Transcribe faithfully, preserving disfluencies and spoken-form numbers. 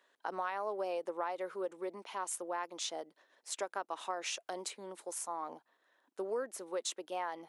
A mile away, the rider who had ridden past the wagon shed struck up a harsh, untuneful song, the words of which began,